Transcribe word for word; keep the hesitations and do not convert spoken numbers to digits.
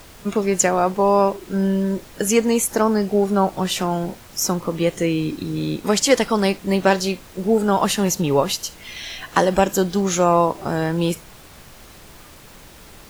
bym powiedziała, bo mm, z jednej strony główną osią są kobiety i, i właściwie taką naj, najbardziej główną osią jest miłość, ale bardzo dużo e, miejsc